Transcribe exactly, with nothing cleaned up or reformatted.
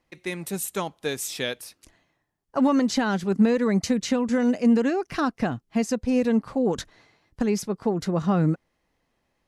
Get them to stop this shit. A woman charged with murdering two children in the Ruakaka has appeared in court. Police were called to a home.